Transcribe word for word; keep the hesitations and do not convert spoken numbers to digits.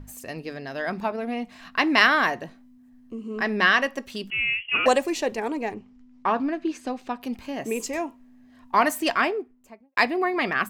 and give another unpopular opinion. I'm mad. Mm-hmm. I'm mad at the people. What if we shut down again? I'm gonna be so fucking pissed. Me too. Honestly, I'm. Technically, I've been wearing my mask